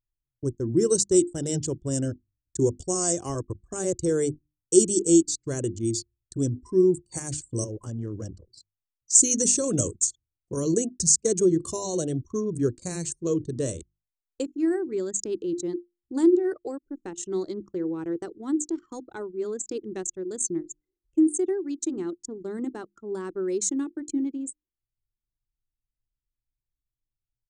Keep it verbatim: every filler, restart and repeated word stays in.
with the Real Estate Financial Planner to apply our proprietary eighty-eight strategies to improve cash flow on your rentals. See the show notes for a link to schedule your call and improve your cash flow today. If you're a real estate agent, lender, or professional in Clearwater that wants to help our real estate investor listeners, consider reaching out to learn about collaboration opportunities